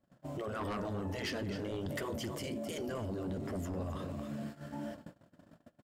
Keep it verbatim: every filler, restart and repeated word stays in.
Nous leur avons déjà donné une quantité énorme de pouvoir.